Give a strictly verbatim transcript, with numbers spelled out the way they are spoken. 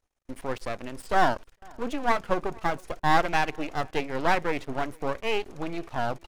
four seven installed. Would you want CocoaPods to automatically update your library to one forty-eight when you call